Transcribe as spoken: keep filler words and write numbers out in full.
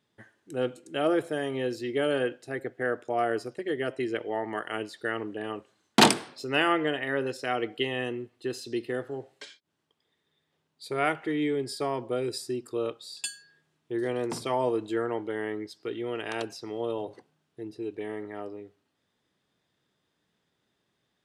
The, the other thing is you got to take a pair of pliers. I think I got these at Walmart. I just ground them down. So now I'm going to air this out again just to be careful. So after you install both C-clips, you're going to install the journal bearings, but you want to add some oil into the bearing housing.